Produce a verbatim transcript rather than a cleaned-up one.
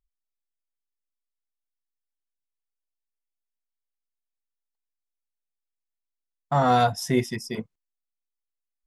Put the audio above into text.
Ah, sí, sí, sí.